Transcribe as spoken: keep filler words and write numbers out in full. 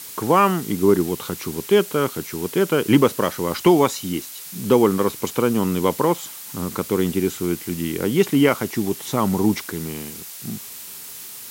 к вам и говорю, вот хочу вот это, хочу вот это. Либо спрашиваю, а что у вас есть? Довольно распространенный вопрос, который интересует людей. А если я хочу вот сам ручками